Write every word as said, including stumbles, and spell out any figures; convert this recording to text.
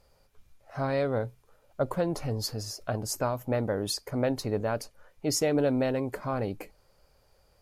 However, acquaintances and staff members commented that he seemed melancholic.